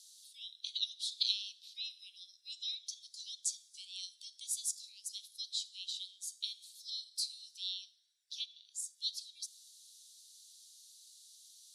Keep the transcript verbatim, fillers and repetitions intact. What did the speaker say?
In option A, pre-renal, we learned in the content video that this is caused by fluctuations in flow to the kidneys. But to understand